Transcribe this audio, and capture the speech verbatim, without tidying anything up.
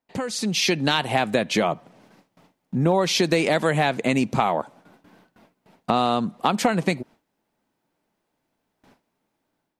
person should not have that job, nor should they ever have any power. Um, I'm trying to think.